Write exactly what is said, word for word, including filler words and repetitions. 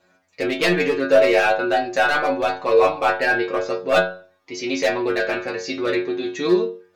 Demikian video tutorial tentang cara membuat kolom pada Microsoft Word. Di sini saya menggunakan versi dua ribu tujuh.